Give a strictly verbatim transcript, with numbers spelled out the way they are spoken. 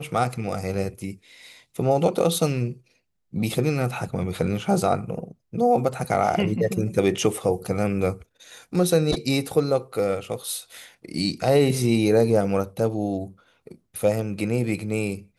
مش معاك المؤهلات دي. فالموضوع ده اصلا بيخليني اضحك، ما بيخلينيش ازعل، انه إن هو بضحك على العقليات اللي انت بتشوفها والكلام ده. مثلا ي- يدخل لك آه، شخص ي- عايز يراجع مرتبه، فاهم، جنيه بجنيه،